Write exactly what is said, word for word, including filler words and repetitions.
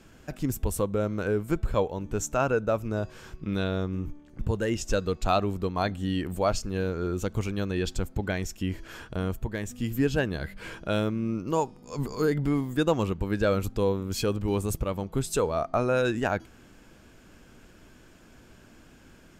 Jakim sposobem wypchał on te stare, dawne um, podejścia do czarów, do magii, właśnie zakorzenione jeszcze w pogańskich, w pogańskich wierzeniach. No, jakby wiadomo, że powiedziałem, że to się odbyło za sprawą kościoła, ale jak?